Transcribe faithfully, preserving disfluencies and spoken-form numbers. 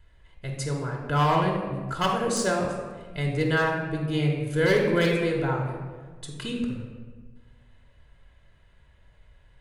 until my darling recovered herself, and then I began very gravely about it to keep her.